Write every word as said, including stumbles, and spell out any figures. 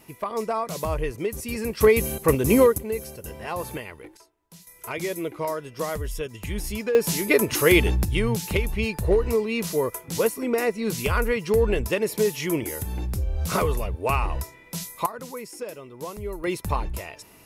He found out about his mid-season trade from the New York Knicks to the Dallas Mavericks. I get in the car, the driver said, "Did you see this? You're getting traded. You, K P, Courtney Lee for Wesley Matthews, DeAndre Jordan, and Dennis Smith Junior I was like, wow. Hardaway said on the Run Your Race podcast.